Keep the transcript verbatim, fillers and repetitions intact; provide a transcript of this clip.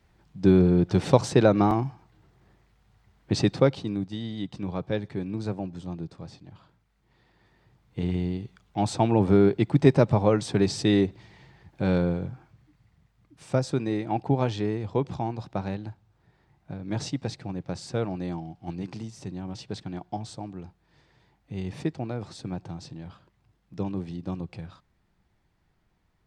de te forcer la main, mais c'est toi qui nous dis et qui nous rappelle que nous avons besoin de toi, Seigneur. Et ensemble, on veut écouter ta parole, se laisser euh, façonner, encourager, reprendre par elle. Euh, merci parce qu'on n'est pas seul, on est en, en Église, Seigneur. Merci parce qu'on est ensemble. Et fais ton œuvre ce matin, Seigneur, dans nos vies, dans nos cœurs.